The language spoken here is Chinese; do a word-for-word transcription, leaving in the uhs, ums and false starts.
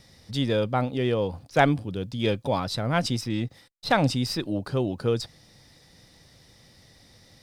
记得帮悠悠占卜的第二卦象，它其实象棋是五颗五颗。